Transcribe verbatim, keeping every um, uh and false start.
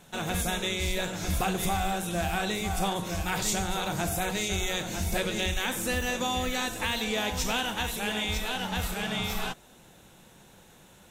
حسنية بالفضل علی تا محشر حسنیه طبق نص روایت علی اکبر حسنیه.